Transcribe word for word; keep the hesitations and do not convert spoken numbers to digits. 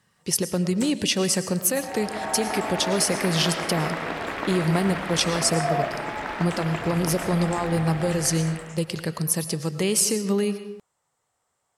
Після пандемії почалися концерти, тільки почалося якесь життя. І в мене почалася робота. Ми там запланували на березень декілька концертів в Одесі великих.